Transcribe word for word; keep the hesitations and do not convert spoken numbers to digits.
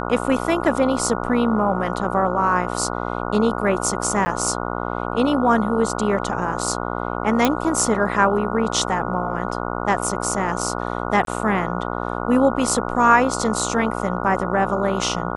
If we think of any supreme moment of our lives, any great success, anyone who is dear to us, and then consider how we reached that moment, that success, that friend, we will be surprised and strengthened by the revelation